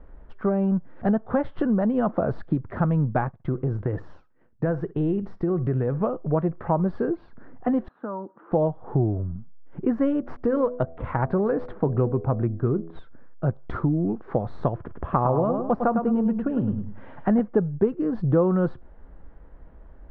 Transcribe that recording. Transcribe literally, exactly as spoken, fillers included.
strain, and a question many of us keep coming back to is this: does aid still deliver what it promises? And if so, for whom? Is aid still a catalyst for global public goods, a tool for soft power, or something in between? And if the biggest donors